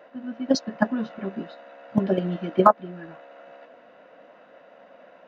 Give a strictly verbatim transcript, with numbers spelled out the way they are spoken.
Ha producido espectáculos propios, junto a la iniciativa privada.